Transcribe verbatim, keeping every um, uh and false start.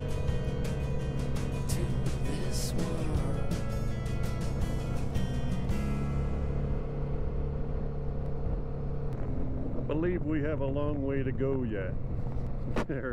to this world. I believe we have a long way to go yet.